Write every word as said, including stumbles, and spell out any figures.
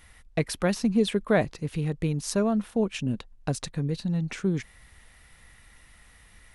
expressing his regret if he had been so unfortunate as to commit an intrusion.